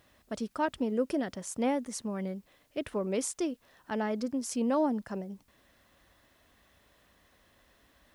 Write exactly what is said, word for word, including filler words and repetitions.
But he caught me looking at a snare this morning. It were misty, and I didn't see no one coming.